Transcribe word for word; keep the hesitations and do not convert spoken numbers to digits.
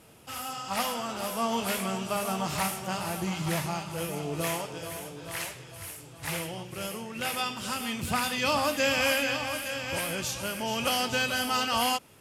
من ظلم حق علی و حق اولاده یه عمر رو لبم همین فریاده با عشق مولا دل من